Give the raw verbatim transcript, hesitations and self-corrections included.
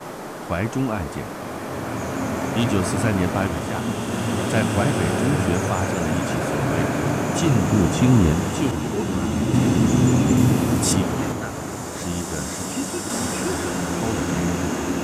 怀中案件。一九四三年八月下，在淮北中学发生了一起所谓“进步青年救国案”。起点呢是一个十七岁的女学生偷了